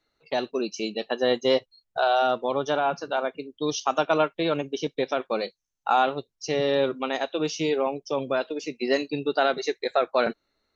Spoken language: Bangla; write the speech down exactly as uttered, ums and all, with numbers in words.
খেয়াল করেছি, দেখা যায় যে আহ বড় যারা আছে তারা কিন্তু সাদা কালারটাই অনেক বেশি প্রেফার করে। আর হচ্ছে মানে এত বেশি রং চং বা এত বেশি ডিজাইন কিন্তু তারা বেশি প্রেফার করে না।